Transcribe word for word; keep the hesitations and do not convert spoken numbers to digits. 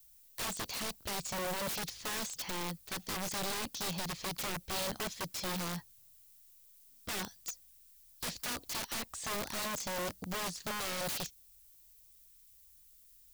as it had better Winfried first heard that there was a likelihood of a job being offered to her. But if Doctor Axel Anton was the man he